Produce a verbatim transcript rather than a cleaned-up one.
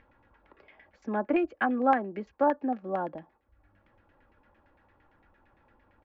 смотреть онлайн бесплатно влада